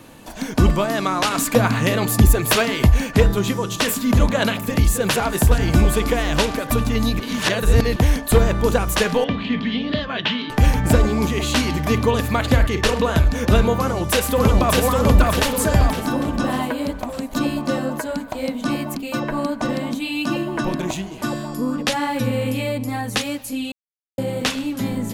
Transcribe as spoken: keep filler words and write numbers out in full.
Hudba je má láska, jenom s ní jsem svej. Je to život, štěstí, droga, na který jsem závislej. Muzika je holka, co tě nikdy nezenit. Co je pořád s tebou, chybí, nevadí. Za ní můžeš jít, kdykoliv máš nějaký problém. Lemovanou cestou, hudba volanou ta vůdce. Hudba je tvůj přítel, co tě vždycky podrží. Podrží. Hudba je jedna z věcí,